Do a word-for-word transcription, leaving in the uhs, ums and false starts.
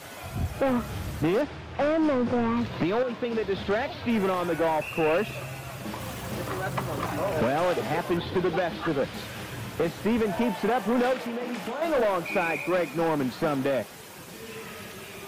Yeah. Do you? And my dad. The only thing that distracts Steven on the golf course, well, it happens to the best of us. If Steven keeps it up, who knows, he may be playing alongside Greg Norman someday.